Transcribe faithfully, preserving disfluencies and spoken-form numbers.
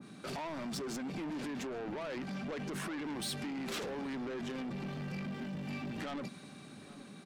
arms as an individual right, like the freedom of speech or religion, kind of